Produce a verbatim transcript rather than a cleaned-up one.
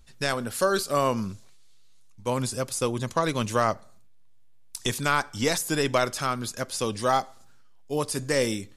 Now, in the first um bonus episode, which I'm probably going to drop, if not yesterday by the time this episode dropped, or today,